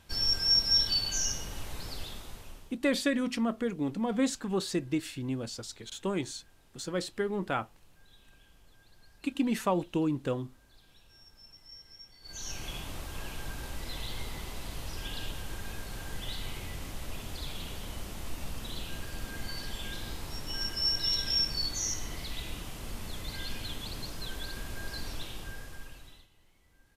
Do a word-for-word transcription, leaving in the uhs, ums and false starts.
E terceira e última pergunta. Uma vez que você definiu essas questões, você vai se perguntar: o que que me faltou então?